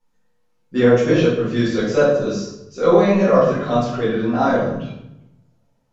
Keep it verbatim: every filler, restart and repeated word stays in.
The Archbishop refused to accept this, so Owain had Arthur consecrated in Ireland.